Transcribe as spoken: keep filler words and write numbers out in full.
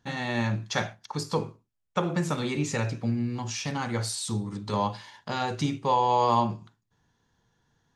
Eh, cioè, questo stavo pensando ieri sera tipo uno scenario assurdo, eh, tipo